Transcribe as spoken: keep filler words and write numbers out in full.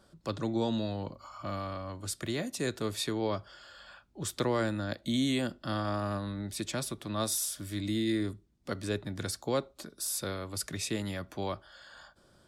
по-другому э, восприятие этого всего устроено. И э, сейчас вот у нас ввели обязательный дресс-код с воскресенья по